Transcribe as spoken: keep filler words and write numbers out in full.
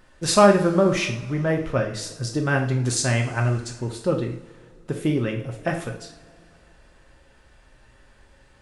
The side of emotion we may place as demanding the same analytical study, the feeling of effort.